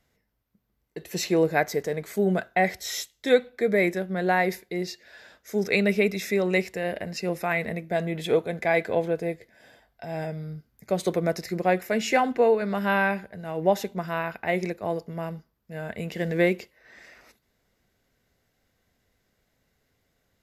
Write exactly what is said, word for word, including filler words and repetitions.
het verschil gaat zitten. En ik voel me echt stukken beter. Mijn lijf is, voelt energetisch veel lichter en is heel fijn. En ik ben nu dus ook aan het kijken of dat ik um, kan stoppen met het gebruik van shampoo in mijn haar. En nou was ik mijn haar eigenlijk altijd maar ja, één keer in de week.